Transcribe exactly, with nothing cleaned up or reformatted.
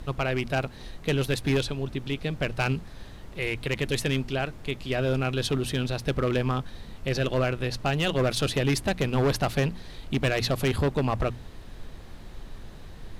no para evitar que els despidos se multipliquen. Per tant, eh, crec que tots tenim clar que qui ha de donar-li solucions a aquest problema és el govern d'Espanya, el govern socialista, que no ho està fent, i per això Feijóo com a